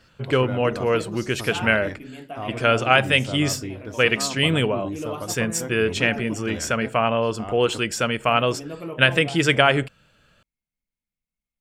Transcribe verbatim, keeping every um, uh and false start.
go more towards Łukasz Kaczmarek because I think he's played extremely well since the Champions League semifinals and Polish League semifinals, and I think he's a guy who